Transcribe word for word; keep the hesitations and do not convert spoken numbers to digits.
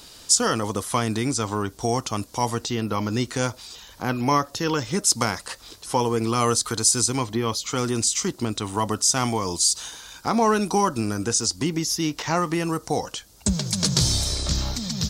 Concern over the findings of a report on poverty in Dominica, and Mark Taylor hits back following Lara's criticism of the Australians' treatment of Robert Samuels. I'm Oren Gordon, and this is B B C Caribbean Report.